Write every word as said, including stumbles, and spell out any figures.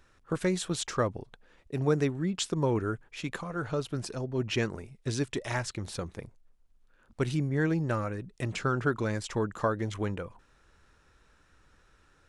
Her face was troubled, and when they reached the motor, she caught her husband's elbow gently, as if to ask him something. But he merely nodded and turned her glance toward Cargan's window.